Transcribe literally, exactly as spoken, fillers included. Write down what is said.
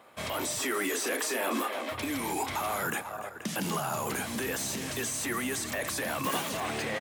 On Sirius X M, new, hard, and loud. This is Sirius X M.